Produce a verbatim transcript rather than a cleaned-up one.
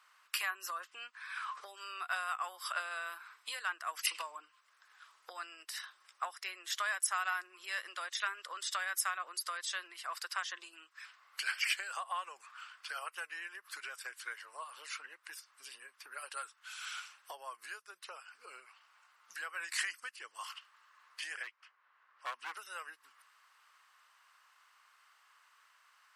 kehren sollten, um äh, auch äh, ihr Land aufzubauen und auch den Steuerzahlern hier in Deutschland und Steuerzahler uns Deutsche nicht auf der Tasche liegen. Keine Ahnung. Der hat ja nie gelebt zu der Zeit vielleicht, oder? Das ist schon gelebt, bis ich im Alter ist. Aber wir sind ja, äh, wir haben ja den Krieg mitgemacht. Direkt. Aber wir wissen ja, wie